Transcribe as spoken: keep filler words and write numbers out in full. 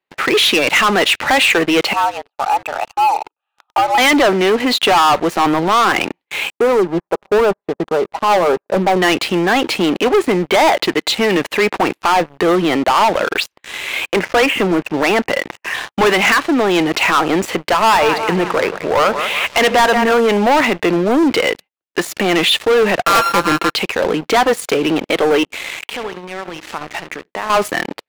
appreciate how much pressure the Italians were under at home. Orlando knew his job was on the line. Italy was the poorest of the great powers, and by nineteen nineteen, it was in debt to the tune of three point five billion dollars. Inflation was rampant. More than half a million Italians had died in the Great War, and about a million more had been wounded. The Spanish flu had also been particularly devastating in Italy, killing nearly five hundred thousand.